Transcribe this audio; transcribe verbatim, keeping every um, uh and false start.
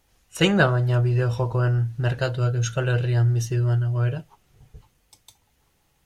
Zein da, baina, bideojokoen merkatuak Euskal Herrian bizi duen egoera?